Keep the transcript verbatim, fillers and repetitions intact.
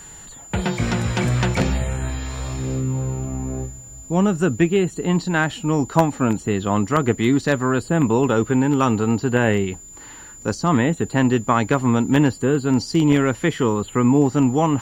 One of the biggest international conferences on drug abuse ever assembled opened in London today. The summit, attended by government ministers and senior officials from more than one